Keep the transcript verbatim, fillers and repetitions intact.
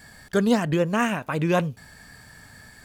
ก็เนี่ยเดือนหน้าปลายเดือน